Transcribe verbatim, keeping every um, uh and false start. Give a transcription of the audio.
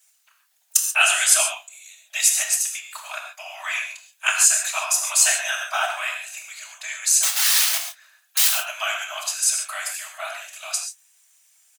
As a result, this tends to be quite a boring asset class. I'm not saying that in a bad way. Anything we can all do is sell. At the moment, after the sort of growth fuel rally of the last